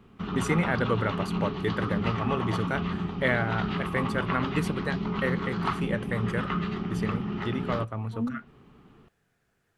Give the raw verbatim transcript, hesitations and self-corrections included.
Di sini ada beberapa spot, jadi tergantung kamu lebih suka, eee, adventure nam dia sebutnya A A-T-V adventure di sini. Jadi kalau kamu suka Oh.